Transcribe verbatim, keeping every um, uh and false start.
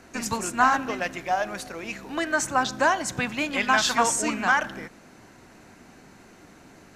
Ты был с нами. Мы наслаждались появлением нашего Сына.